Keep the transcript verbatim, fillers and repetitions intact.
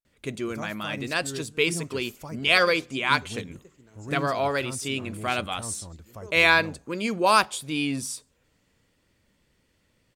can do in my mind, and that's just basically narrate the action that we're already seeing in front of us. And when you watch these